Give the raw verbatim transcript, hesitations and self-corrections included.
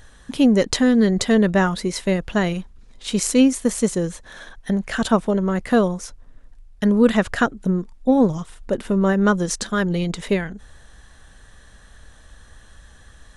Thinking that turn and turn about is fair play, she seized the scissors and cut off one of my curls, and would have cut them all off but for my mother's timely interference.